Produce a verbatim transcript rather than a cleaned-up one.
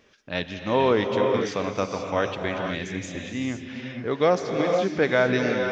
É de noite, ou quando o sol não tá tão forte, bem de manhãzinho cedinho. Eu gosto muito de pegar ali um,